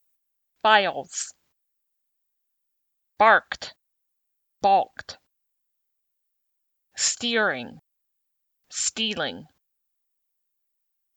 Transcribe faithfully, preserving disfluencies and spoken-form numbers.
files, barked, balked, steering, stealing.